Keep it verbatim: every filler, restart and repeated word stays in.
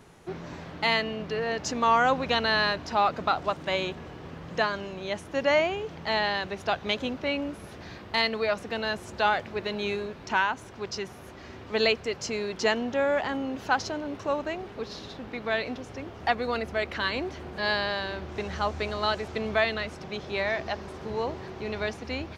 And uh, tomorrow we're gonna talk about what they done yesterday. Uh, they start making things, and we're also gonna start with a new task which is related to gender and fashion and clothing, which should be very interesting. Everyone is very kind, uh, been helping a lot. It's been very nice to be here at the school, university.